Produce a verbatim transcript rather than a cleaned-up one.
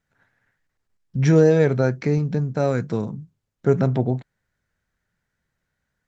Yo de verdad que he intentado de todo, pero tampoco